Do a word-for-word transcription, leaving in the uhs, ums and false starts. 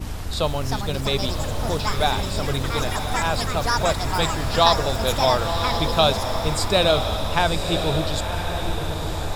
someone who's going to maybe push back, somebody who's going to ask tough questions, make your job a little bit harder, because instead of having people who just